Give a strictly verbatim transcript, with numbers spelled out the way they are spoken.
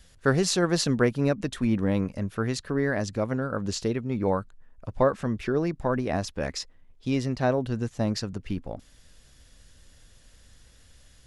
For his service in breaking up the Tweed Ring and for his career as governor of the state of New York, apart from purely party aspects, he is entitled to the thanks of the people.